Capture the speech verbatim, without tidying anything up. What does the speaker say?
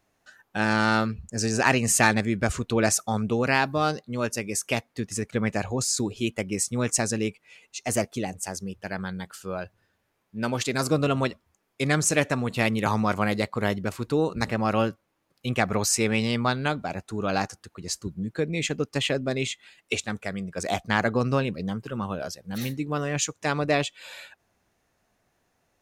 Ez az Arinsal nevű befutó lesz Andorrában, nyolc egész kettő kilométer hosszú, hét egész nyolc százalék és ezerkilencszáz méterre mennek föl. Na most én azt gondolom, hogy én nem szeretem, hogyha ennyire hamar van egy ekkora egy befutó, nekem arról inkább rossz élményeim vannak, bár a túról láthattuk, hogy ez tud működni is adott esetben is, és nem kell mindig az Etnára gondolni, vagy nem tudom, ahol azért nem mindig van olyan sok támadás.